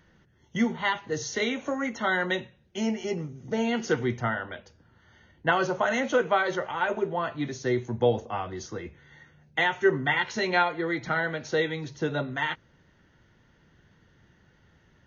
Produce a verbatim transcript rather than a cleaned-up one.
You have to save for retirement in advance of retirement. Now, as a financial advisor, I would want you to save for both, obviously. After maxing out your retirement savings to the max,